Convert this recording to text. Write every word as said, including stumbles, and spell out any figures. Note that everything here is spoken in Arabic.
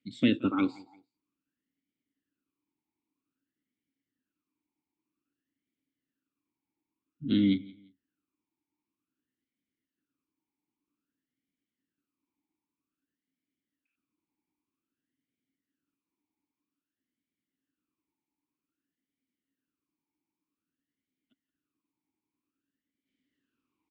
يسيطر على الص إمم.